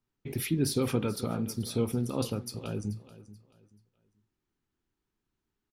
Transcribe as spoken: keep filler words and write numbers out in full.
Viele Surfer dazu an, zum Surfen ins Ausland zu reisen.